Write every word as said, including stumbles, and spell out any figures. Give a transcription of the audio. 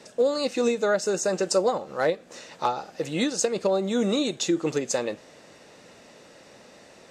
Only if you leave the rest of the sentence alone, right? Uh, if you use a semicolon, you need to complete sentence.